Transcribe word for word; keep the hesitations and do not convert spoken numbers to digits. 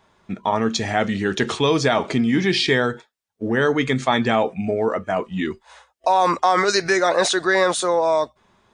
An honor to have you here. To close out, can you just share where we can find out more about you? Um, I'm really big on Instagram, so uh,